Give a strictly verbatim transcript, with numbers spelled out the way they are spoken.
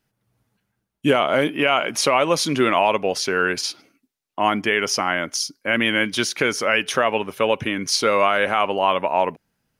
Yeah. I, yeah. So I listened to an Audible series on data science. I mean, and just because I travel to the Philippines, so I have a lot of Audible